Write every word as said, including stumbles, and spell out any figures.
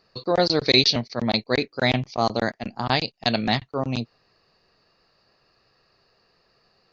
Book a reservation for my great-grandfather and I at a macaroni